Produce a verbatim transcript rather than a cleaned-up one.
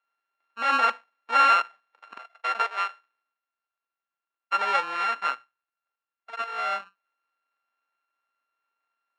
อะไรอย่างเงี้ยค่ะเออ